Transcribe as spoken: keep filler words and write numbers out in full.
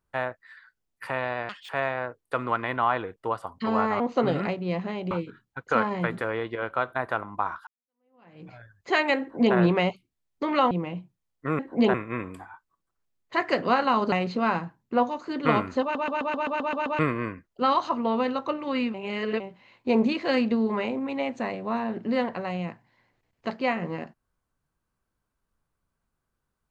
แค่แค่แค่จำนวนน้อยๆหรือตัวสองใช่ตัวเนาะต้องเสนออืมไอเดียให้ดีถ้าเกิใช่ดไปเจอเยอะๆก็น่าจะลำบากครับไม่ไหวใช่ถ้างั้นอย่างนี้ไหมแต่นุ่มลองดีไหมอืมอย่างอืมอืมถ้าเกิดว่าเราไปใช่ป่ะเราก็ขึ้นรอืมถใช่ป่ะอืมอืมเราก็ขับรถไปแล้วก็ลุยอย่างเงี้ยเลยอย่างที่เคยดูไหมไม่แน่ใจว่าเรื่องอะไรอ่ะสักอย่างอ่ะ